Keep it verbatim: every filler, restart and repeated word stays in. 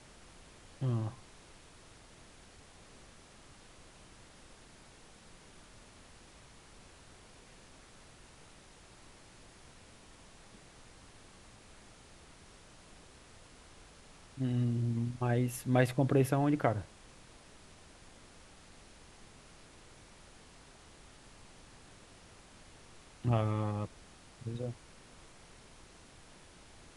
Ah, hum, mas, mas comprei isso aonde, cara? Ah, pois é.